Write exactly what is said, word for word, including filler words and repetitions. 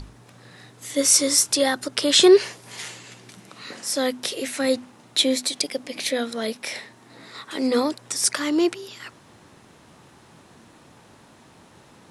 This is the application. So like if I choose to take a picture of like, I don't know, the sky maybe,